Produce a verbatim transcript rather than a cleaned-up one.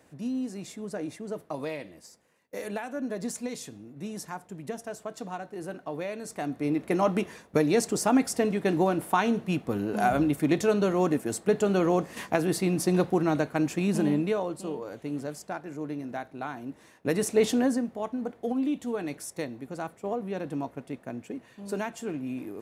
These issues are issues of awareness. Uh, rather than legislation, these have to be, just as Swachh Bharat is an awareness campaign. It cannot be, well, yes, to some extent you can go and find people. Mm. I mean, if you litter on the road, if you split on the road, as we see in Singapore and other countries, mm. and in India also, mm. uh, things have started rolling in that line. Legislation is important, but only to an extent, because after all, we are a democratic country. Mm. So naturally,